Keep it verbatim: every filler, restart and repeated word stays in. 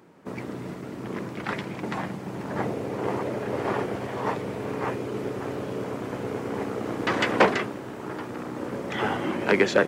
I guess I